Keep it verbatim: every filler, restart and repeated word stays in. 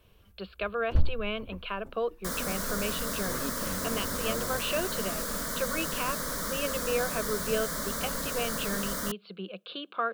Discover S D WAN and catapult your transformation journey. And that's the end of our show today. To recap, Lee and Amir have revealed the S D WAN journey needs to be a key part